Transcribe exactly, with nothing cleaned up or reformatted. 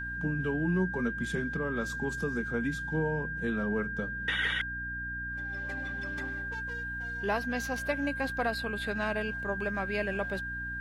Punto uno con epicentro a las costas de Jalisco, en La Huerta. Las mesas técnicas para solucionar el problema vial en López